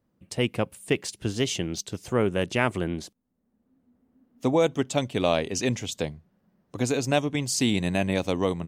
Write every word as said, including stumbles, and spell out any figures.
take up fixed positions to throw their javelins. The word Britunculi is interesting, because it has never been seen in any other Roman